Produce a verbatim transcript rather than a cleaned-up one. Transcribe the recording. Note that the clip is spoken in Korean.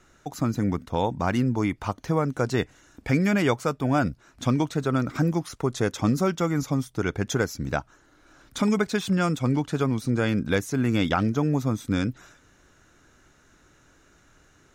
선생부터 마린보이 박태환까지 백 년의 역사 동안 전국체전은 한국 스포츠의 전설적인 선수들을 배출했습니다. 천구백칠십 년 전국체전 우승자인 레슬링의 양정모 선수는